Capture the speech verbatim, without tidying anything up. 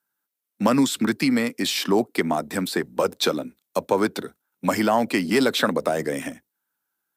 मनुस्मृति में इस श्लोक के माध्यम से बदचलन, अपवित्र महिलाओं के ये लक्षण बताए गए हैं।